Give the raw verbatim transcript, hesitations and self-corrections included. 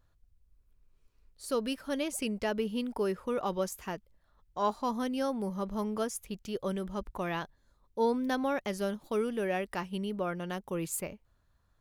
ছবিখনে চিন্তাবিহীন কৈশোৰ অৱস্থাত অসহনীয় মোহভংগ স্থিতি অনুভৱ কৰা ওম নামৰ এজন সৰু ল'ৰাৰ কাহিনী বৰ্ণনা কৰিছে।